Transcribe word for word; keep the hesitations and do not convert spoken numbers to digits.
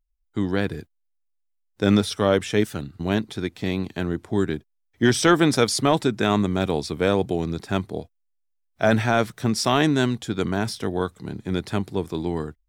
who read it. Then the scribe Shaphan went to the king and reported, "Your servants have smelted down the metals available in the temple, and have consigned them to the master workmen in the temple of the Lord.